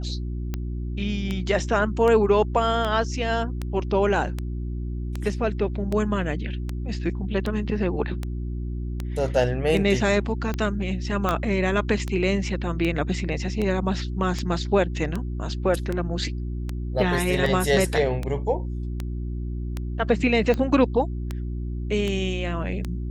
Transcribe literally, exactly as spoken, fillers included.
años y ya están por Europa, Asia, por todo lado. Les faltó un buen manager, estoy completamente segura. En Totalmente. esa época también se llamaba, era la pestilencia también, la pestilencia sí era más, más, más fuerte, ¿no? Más fuerte la música, La ya era más pestilencia es que metal. un grupo. La pestilencia es un grupo, eh, a ver,